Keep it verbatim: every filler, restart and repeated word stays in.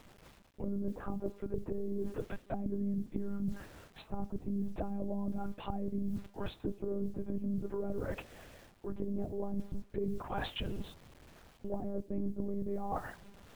One of the topics for the day is the Pythagorean theorem, Socrates' dialogue on piety, or Cicero's divisions of rhetoric. We're getting at life's big questions. Why are things the way they are?